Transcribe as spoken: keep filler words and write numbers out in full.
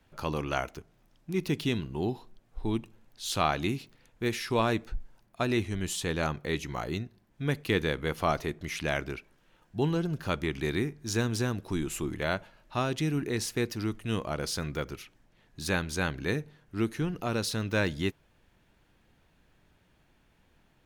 kalırlardı. Nitekim Nuh, Hud, Salih ve Şuayb aleyhümüsselam ecmaîn Mekke'de vefat etmişlerdir. Bunların kabirleri Zemzem kuyusuyla Hacerül Esved rüknü arasındadır. Zemzemle rükün arasında